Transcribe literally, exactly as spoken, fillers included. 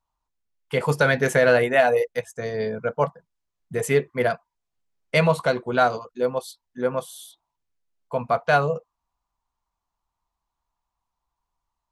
que justamente esa era la idea de este reporte. Decir, mira, hemos calculado, lo hemos, lo hemos compactado